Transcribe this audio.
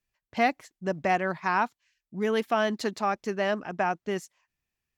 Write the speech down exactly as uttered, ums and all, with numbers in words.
Pick the Better Half. Really fun to talk to them about this